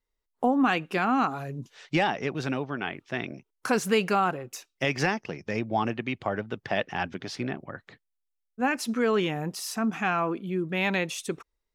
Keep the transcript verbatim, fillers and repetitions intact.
Oh, my God. Yeah, it was an overnight thing. Because they got it. Exactly. They wanted to be part of the Pet Advocacy Network. That's brilliant. Somehow you managed to